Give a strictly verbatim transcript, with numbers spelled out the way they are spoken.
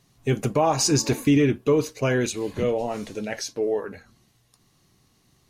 If the boss is defeated, both players will go on to the next board.